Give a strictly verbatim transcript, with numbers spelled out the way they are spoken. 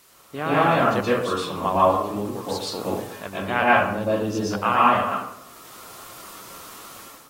The ion differs from a molecule or solid, and an atom that is an ion.